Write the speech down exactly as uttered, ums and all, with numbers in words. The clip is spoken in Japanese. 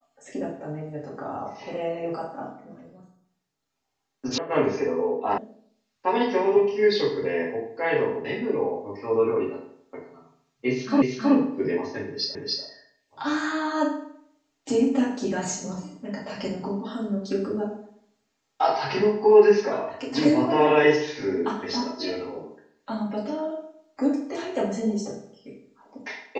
好きだったメニューとか、これ良かったってのあります？なんですけど、あ、たまに郷土給食で北海道の根室の郷土料理だったかな。エスカル、エスカルップ出ませんでしたでした。あー、出た気がします。なんか、タケノコご飯の記憶が。あ、タケノコですか？たけ、タ自分バターケノコだったっけ？ライスあ、でした、自分の方の。あ、バター、具って入ってませんでしたっけ？入ってた。